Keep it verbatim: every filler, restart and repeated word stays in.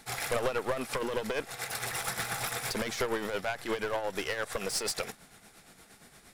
I'm going to let it run for a little bit to make sure we've evacuated all of the air from the system.